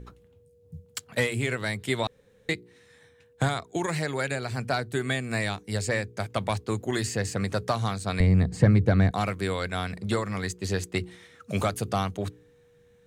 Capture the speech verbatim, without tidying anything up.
ei hirveän kiva. Urheilu edellähän täytyy mennä ja, ja se, että tapahtuu kulisseissa mitä tahansa, niin se mitä me arvioidaan journalistisesti, kun katsotaan puht-